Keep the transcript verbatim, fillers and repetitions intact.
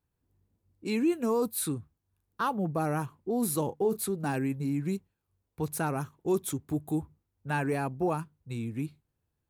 iri na otu amụbara ụzọ otu narị na iri pụtara otu puku, narị abụọ na iri.